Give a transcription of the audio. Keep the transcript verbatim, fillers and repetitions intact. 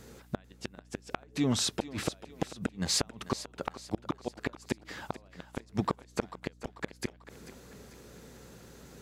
Nájdete nás cez iTunes, Spotify, Podbean, SoundCloud a Google Podcasty, ale aj na Facebookovej stránke Podcasty.